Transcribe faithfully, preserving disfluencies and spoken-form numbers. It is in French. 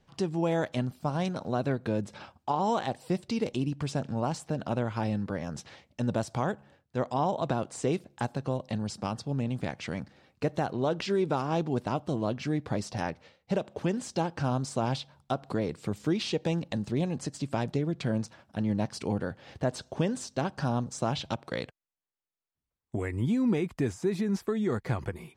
activewear, and fine leather goods, all at fifty to eighty percent less than other high-end brands. And the best part? They're all about safe, ethical, and responsible manufacturing. Get that luxury vibe without the luxury price tag. Hit up quince.com slash upgrade for free shipping and three sixty-five day returns on your next order. That's quince.com slash upgrade. When you make decisions for your company,